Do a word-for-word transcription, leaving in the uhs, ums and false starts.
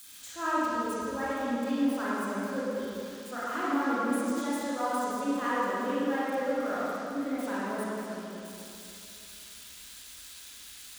Try to be as polite and dignified as I could be, for I wanted Missus Chester Ross to think I was a ladylike little girl, even if I wasn't.